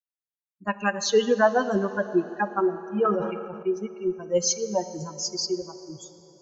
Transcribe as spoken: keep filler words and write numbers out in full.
Declaració jurada de no patir cap malaltia o defecte físic que impedeixi l'exercici de la funció.